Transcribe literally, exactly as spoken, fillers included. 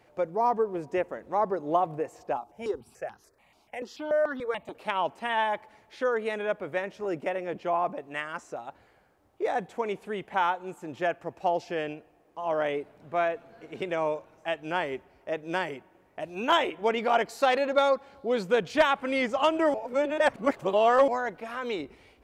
But Robert was different. Robert loved this stuff. He obsessed. And sure, he went to Caltech. Sure, he ended up eventually getting a job at NASA. He had twenty-three patents in jet propulsion. All right, but, you know, at night, at night, at night, what he got excited about was the Japanese underwoman origami.